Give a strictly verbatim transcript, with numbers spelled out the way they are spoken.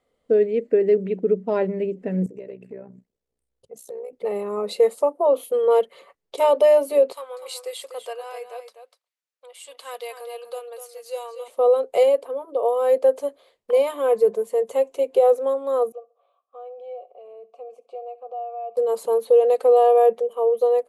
söyleyip böyle bir grup halinde gitmemiz gerekiyor. Kesinlikle ya. Şeffaf olsunlar. Kağıda yazıyor tamam işte şu kadar aidat, şu tarihe kadar ödenmesi rica olur falan. E tamam da o aidatı neye harcadın? Sen tek tek yazman lazım. Hangi e, temizlikçiye ne kadar verdin, asansöre ne kadar verdin, havuza ne